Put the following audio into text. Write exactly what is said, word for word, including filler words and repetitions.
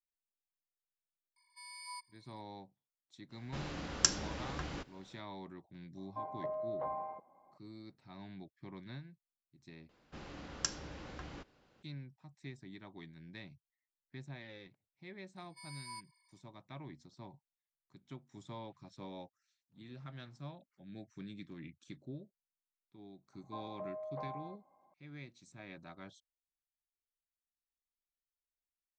그래서 지금은 영어랑 러시아어를 공부하고 있고, 그 다음 목표로는 이제 인 파트에서 일하고 있는데, 회사에 해외 사업하는 부서가 따로 있어서 그쪽 부서 가서 일하면서 업무 분위기도 익히고, 또 그거를 토대로 해외 지사에 나갈 수